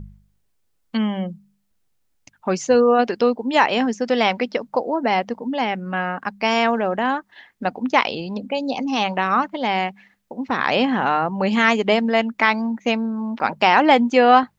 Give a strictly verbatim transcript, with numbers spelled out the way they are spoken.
Ừ. Hồi xưa tụi tôi cũng vậy á, hồi xưa tôi làm cái chỗ cũ á bà, tôi cũng làm à, account rồi đó, mà cũng chạy những cái nhãn hàng đó, thế là cũng phải hở mười hai giờ đêm lên canh xem quảng cáo lên chưa.